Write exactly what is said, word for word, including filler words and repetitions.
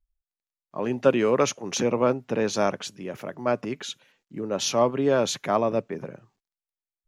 A l'interior es conserven tres arcs diafragmàtics i una sòbria escala de pedra.